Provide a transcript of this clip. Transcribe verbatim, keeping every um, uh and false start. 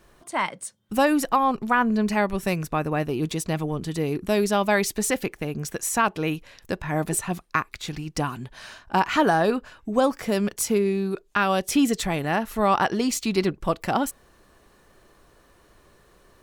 Ted. Those aren't random terrible things, by the way, that you'll just never want to do. Those are very specific things that, sadly, the pair of us have actually done. Uh, hello, welcome to our teaser trailer for our At Least You Didn't podcast.